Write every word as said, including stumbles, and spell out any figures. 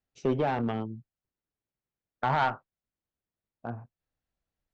Se llaman, ajá, ajá,